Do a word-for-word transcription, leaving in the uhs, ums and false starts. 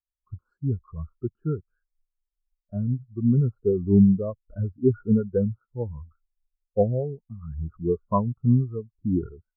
could see across the church, and the minister loomed up as if in a dense fog. All eyes were fountains of tears.